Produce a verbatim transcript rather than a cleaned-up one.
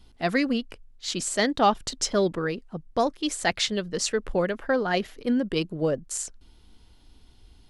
Every week, she sent off to Tilbury a bulky section of this report of her life in the big woods.